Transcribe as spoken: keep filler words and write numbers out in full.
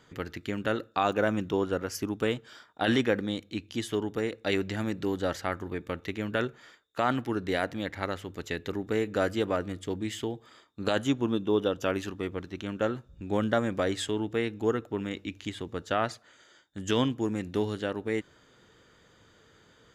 प्रति क्विंटल, आगरा में दो हज़ार अस्सी रुपये, अलीगढ़ में इक्कीस सौ रुपये, अयोध्या में दो हज़ार साठ रुपये प्रति क्विंटल, कानपुर देहात में अठारह सौ पचहत्तर रुपये, गाजियाबाद में चौबीस सौ, गाजीपुर में दो हज़ार चालीस रुपये प्रति क्विंटल, गोंडा में बाईस सौ रुपये, गोरखपुर में इक्कीस सौ पचास, जौनपुर में दो हज़ार रुपये।